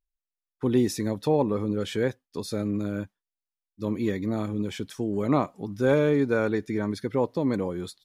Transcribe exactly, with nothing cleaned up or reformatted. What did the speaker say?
på leasingavtal då, etthundratjugoett och sen eh, de egna etthundratjugotvåorna. Och det är ju det lite grann vi ska prata om idag just.